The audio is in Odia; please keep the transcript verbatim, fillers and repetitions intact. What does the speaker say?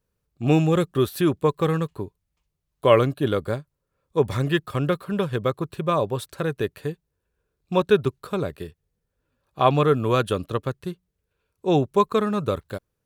ମୁଁ ମୋର କୃଷି ଉପକରଣକୁ କଳଙ୍କିଲଗା ଓ ଭାଙ୍ଗି ଖଣ୍ଡ ଖଣ୍ଡ ହେବାକୁ ଥିବା ଅବସ୍ଥାରେ ଦେଖେ, ମୋତେ ଦୁଃଖ ଲାଗେ। ଆମର ନୂଆ ଯନ୍ତ୍ରପାତି ଓ ଉପକରଣ ଦରକାର।